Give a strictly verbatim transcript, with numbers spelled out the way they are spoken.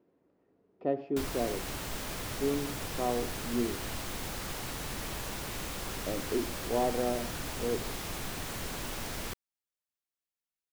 Cashew Terrace Sing Chow View and Edgware Road